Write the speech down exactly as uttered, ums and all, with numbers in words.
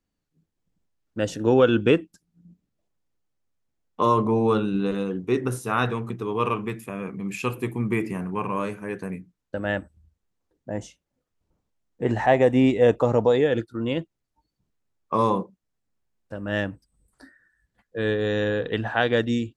ماشي، جوه البيت. اه جوه ال- البيت، بس عادي ممكن تبقى بره البيت، فمش شرط يكون بيت يعني، بره اي حاجة تانية. تمام. ماشي. الحاجة دي آه، كهربائية إلكترونية. اه. تمام. آه، الحاجة دي